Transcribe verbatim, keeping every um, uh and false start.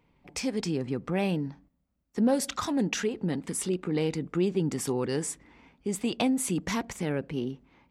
activity of your brain. The most common treatment for sleep-related breathing disorders is the N C P A P therapy,